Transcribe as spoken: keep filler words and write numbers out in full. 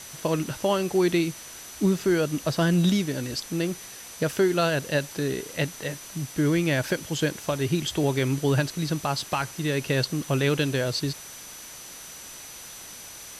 får, får en god idé, udfører den, og så er han lige ved næsten, ikke? Jeg føler, at, at, at, at Bøving er fem procent fra det helt store gennembrud. Han skal ligesom bare sparke de der i kassen og lave den der assist.